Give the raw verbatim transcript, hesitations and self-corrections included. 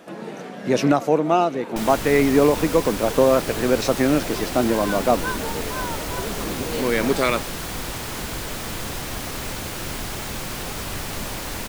Y es una forma de combate ideológico contra todas las tergiversaciones que se están llevando a cabo. Muy bien, muchas gracias.